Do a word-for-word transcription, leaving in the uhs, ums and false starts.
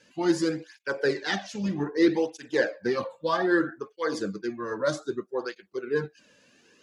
poison that they actually were able to get. They acquired the poison, but they were arrested before they could put it in.